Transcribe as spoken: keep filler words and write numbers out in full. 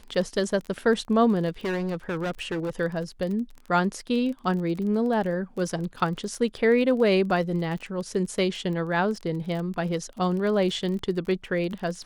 just as at the first moment of hearing of her rupture with her husband, Vronsky, on reading the letter, was unconsciously carried away by the natural sensation aroused in him by his own relation to the betrayed husband.